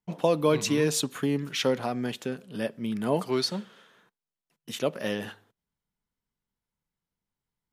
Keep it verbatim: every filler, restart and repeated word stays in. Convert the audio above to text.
Paul Gaultier mhm. Supreme Shirt haben möchte, let me know. Größe? Ich glaube L.